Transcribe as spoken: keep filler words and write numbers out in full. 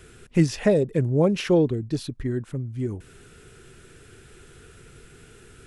His head and one shoulder disappeared from view.